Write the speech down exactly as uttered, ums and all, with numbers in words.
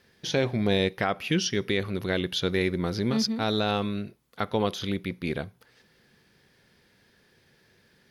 Έχουμε κάποιους οι οποίοι έχουν βγάλει επεισόδια ήδη μαζί μας, mm-hmm. αλλά ακόμα τους λείπει η πείρα.